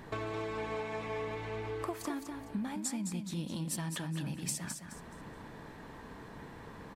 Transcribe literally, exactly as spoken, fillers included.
گفتم من زندگی این زن را می نویسم.